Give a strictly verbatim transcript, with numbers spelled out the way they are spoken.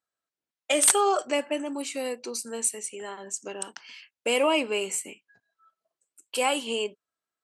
Eso depende mucho de tus necesidades, ¿verdad? Pero hay veces que hay gente